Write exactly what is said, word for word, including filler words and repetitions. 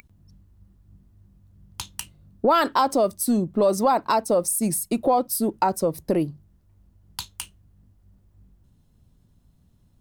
one out of two plus one out of six equal two out of three.